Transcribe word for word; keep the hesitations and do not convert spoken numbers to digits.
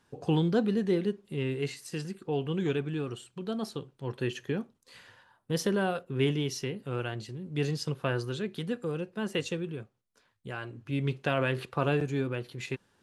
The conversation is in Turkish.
Okulunda bile devlet e, eşitsizlik olduğunu görebiliyoruz. Bu da nasıl ortaya çıkıyor? Mesela velisi öğrencinin birinci sınıfa yazdıracak gidip öğretmen seçebiliyor. Yani bir miktar belki para veriyor, belki bir şey